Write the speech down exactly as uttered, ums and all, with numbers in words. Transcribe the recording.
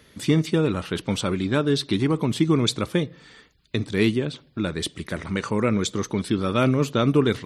Ciencia de las responsabilidades que lleva consigo nuestra fe, entre ellas la de explicarla mejor a nuestros conciudadanos dándoles